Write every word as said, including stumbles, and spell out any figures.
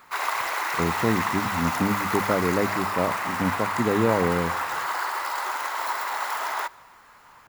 euh, sur YouTube. Donc n'hésitez pas à aller liker ça. Ils ont sorti d'ailleurs... Euh,